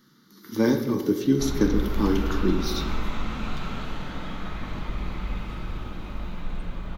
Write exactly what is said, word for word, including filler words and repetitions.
That of the few scattered pine trees.